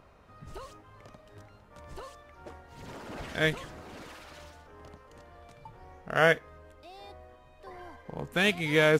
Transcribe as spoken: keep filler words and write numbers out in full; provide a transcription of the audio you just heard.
Hey. Alright. Well, thank you guys.